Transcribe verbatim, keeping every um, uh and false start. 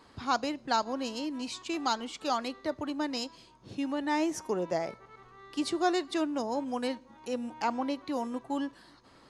ভাবের প্লাবনে নিশ্চয়ই মানুষকে অনেকটা পরিমাণে হিউম্যানাইজ করে দেয়। কিছুকালের জন্য মনের এমন একটি অনুকূল